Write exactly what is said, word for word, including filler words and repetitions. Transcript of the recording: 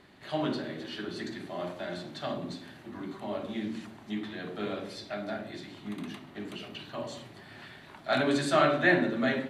Commentatorship of sixty-five thousand tonnes would require new nuclear berths, and that is a huge infrastructure cost. And it was decided then that the main